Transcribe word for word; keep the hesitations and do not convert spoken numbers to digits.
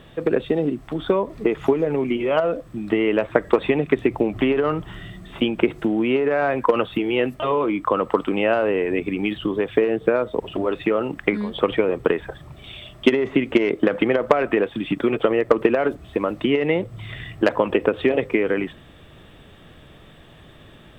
de Apelaciones dispuso eh, fue la nulidad de las actuaciones que se cumplieron sin que estuviera en conocimiento y con oportunidad de, de esgrimir sus defensas o su versión el mm. consorcio de empresas. Quiere decir que la primera parte de la solicitud de nuestra medida cautelar se mantiene, las contestaciones que realizamos